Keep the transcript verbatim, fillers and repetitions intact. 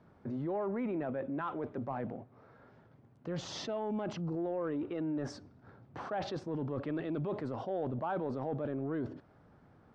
with your reading of it, not with the Bible. There's so much glory in this precious little book, in the, in the book as a whole, the Bible as a whole, but in Ruth.